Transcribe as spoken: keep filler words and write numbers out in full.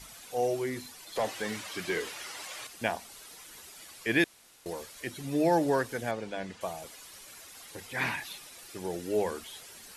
always something to do. Now, it is work. It's more work than having a nine to five. But gosh, the rewards.